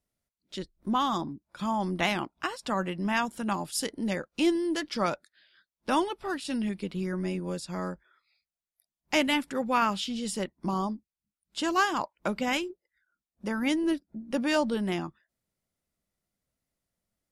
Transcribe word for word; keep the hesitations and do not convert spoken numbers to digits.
Just, Mom, calm down. I started mouthing off sitting there in the truck. The only person who could hear me was her. And after a while, she just said, Mom, chill out, okay? They're in the, the building now.